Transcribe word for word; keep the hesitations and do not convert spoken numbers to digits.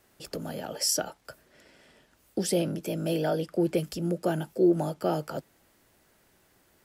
Hiihtomajalle saakka. Useimmiten meillä oli kuitenkin mukana kuumaa kaakaota.